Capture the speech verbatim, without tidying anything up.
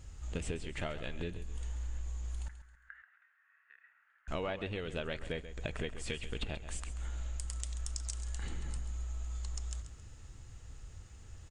that says your trial ended. Oh, what I did here was I right clicked, I clicked search for text.